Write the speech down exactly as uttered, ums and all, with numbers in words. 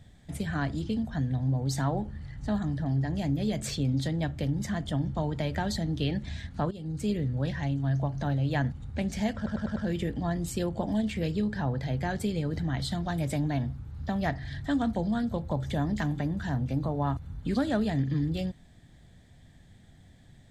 之下已經群龍無首。鄒幸彤等人一日前進入警察總部遞交信件，否認支聯會係外國代理人，並且拒拒絕按照國安處嘅要求提交資料同埋相關嘅證明。當日，香港保安局局長鄧炳強警告話，如果有人唔認